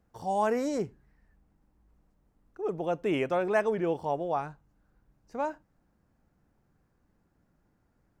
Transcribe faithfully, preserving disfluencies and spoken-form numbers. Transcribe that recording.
คอดิก็เหมือนปกติตอนแรกๆก็วิดีโอคอลปะวะใช่ปะ